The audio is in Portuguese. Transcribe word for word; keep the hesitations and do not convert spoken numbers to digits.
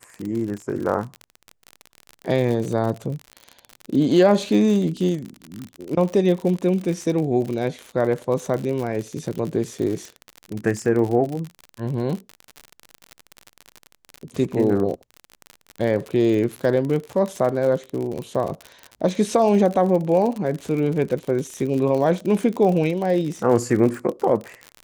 filho, sei lá. É, exato. E, e eu acho que, que não teria como ter um terceiro roubo, né? Acho que ficaria forçado demais se isso acontecesse. Um terceiro roubo? Uhum. Acho que não. Tipo, é, porque ficaria meio que forçado, né? Eu acho que o só. Acho que só um já tava bom, aí eles foram inventar de fazer esse segundo roubo. Acho que não ficou ruim, mas. Não, o segundo ficou top.